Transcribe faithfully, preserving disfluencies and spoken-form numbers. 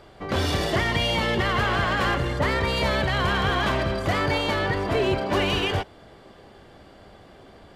Saliana, Saliana, Saliana, speed queen.